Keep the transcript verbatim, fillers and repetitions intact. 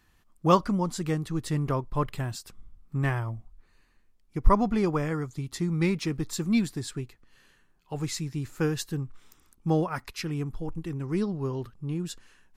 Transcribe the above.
Welcome once again to a Tin Dog podcast. Now, you're probably aware of the two major bits of news this week. Obviously, the first and more actually important in the real world news